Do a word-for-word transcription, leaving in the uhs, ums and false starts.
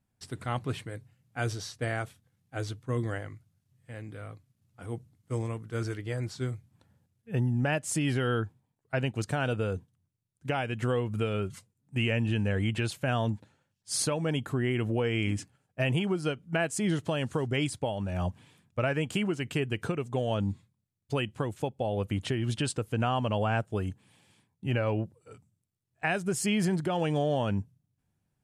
accomplishment as a staff, as a program. And uh, I hope Villanova does it again soon. And Matt Caesar, I think, was kind of the guy that drove the the engine there. He just found so many creative ways. And he was a Matt Caesar's playing pro baseball now, but I think he was a kid that could have gone played pro football if he he was just a phenomenal athlete. You know, as the season's going on,